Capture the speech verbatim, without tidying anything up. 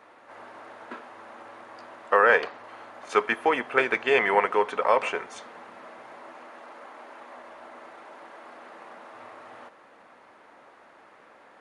Alright, so before you play the game, you want to go to the options.